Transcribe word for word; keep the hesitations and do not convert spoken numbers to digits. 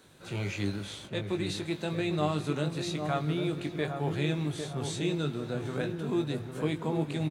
Tingidos. É por isso que também nós, durante esse caminho que percorremos no Sínodo da Juventude, foi como que um